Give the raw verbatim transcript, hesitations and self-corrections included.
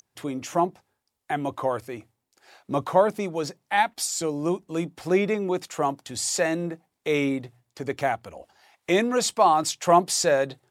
between Trump and McCarthy. McCarthy was absolutely pleading with Trump to send aid to the Capitol. In response, Trump said,